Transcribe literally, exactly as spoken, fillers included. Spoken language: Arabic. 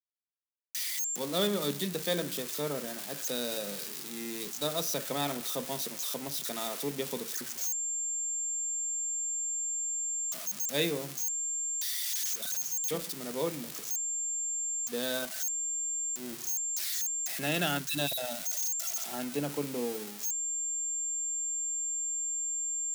والله الجيل ده فعلا مش هيتكرر يعني، حتى ي- ده أثر كمان على منتخب مصر. منتخب مصر كان على طول بياخد الخطوة. أيوه. شفت، ما أنا بقول لك ده. مم. احنا هنا عندنا عندنا كله.